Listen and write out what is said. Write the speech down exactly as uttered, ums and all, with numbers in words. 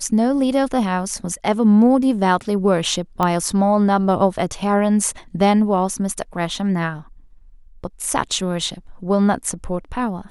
Perhaps no leader of the house was ever more devoutly worshipped by a small number of adherents than was Mister Gresham now. But such worship will not support power.